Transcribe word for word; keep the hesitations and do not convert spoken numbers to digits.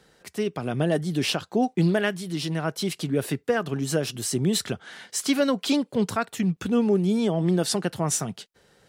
Par la maladie de Charcot, une maladie dégénérative qui lui a fait perdre l'usage de ses muscles, Stephen Hawking contracte une pneumonie en mille neuf cent quatre-vingt-cinq.